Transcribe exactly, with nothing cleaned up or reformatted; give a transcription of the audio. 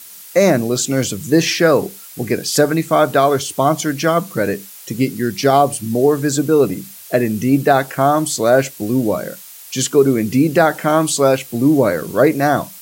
And listeners of this show will get a seventy-five dollars sponsored job credit to get your jobs more visibility at Indeed.com slash Blue Wire. Just go to Indeed.com slash Blue Wire right now